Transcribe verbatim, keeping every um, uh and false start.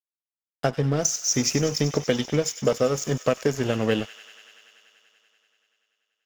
Además, se hicieron cinco películas basadas en partes de la novela.